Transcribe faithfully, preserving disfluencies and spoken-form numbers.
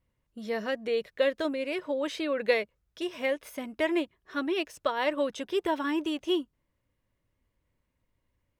यह देखकर तो मेरे होश ही उड़ गए कि हेल्थ सेंटर ने हमें एक्सपायर हो चुकी दवाएँ दी थीं।